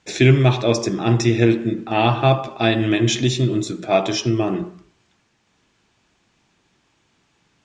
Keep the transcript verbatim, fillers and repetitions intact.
Der Film macht aus dem Antihelden Ahab einen menschlichen und sympathischen Mann.